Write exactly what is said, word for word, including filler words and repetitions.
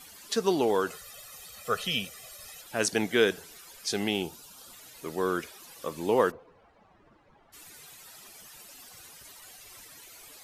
to the Lord, for he has been good to me. The word of the Lord.